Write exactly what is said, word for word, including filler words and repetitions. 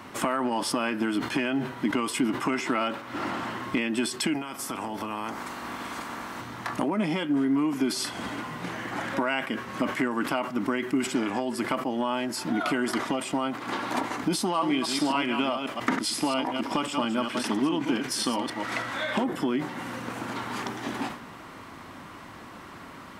Firewall side, there's a pin that goes through the push rod and just two nuts that hold it on. I went ahead and removed this bracket up here over top of the brake booster that holds a couple of lines and it carries the clutch line. This allowed me to slide it up, to slide the clutch line up just a little bit, so hopefully